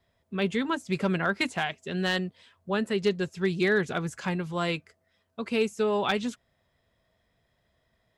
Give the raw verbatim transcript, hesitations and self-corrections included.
my dream was to become an architect. And then once I did the three years, I was kind of like, okay, so I just